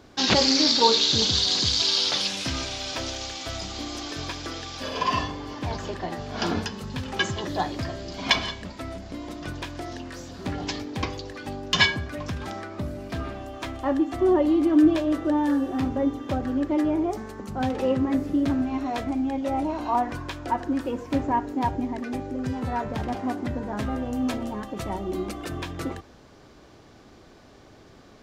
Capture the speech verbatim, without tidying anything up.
करेंगे गोश्त की, ऐसे करें, इसको फ्राई करेंगे। अब इसको ये जो हमने एक बंच पुदीने का लिया है और एक बंच ही हमने हरा धनिया लिया है और अपने टेस्ट के हिसाब से आपने हरी मिर्च लेनी है। अगर आप ज़्यादा खाते हैं तो ज़्यादा लेनी, मैंने यहाँ पे चार ली है।